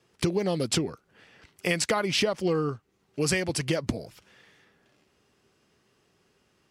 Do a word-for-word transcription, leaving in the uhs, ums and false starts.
to win on the tour. And Scottie Scheffler was able to get both.